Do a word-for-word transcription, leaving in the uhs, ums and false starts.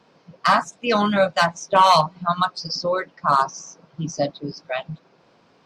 "Ask the owner of that stall how much the sword costs," he said to his friend.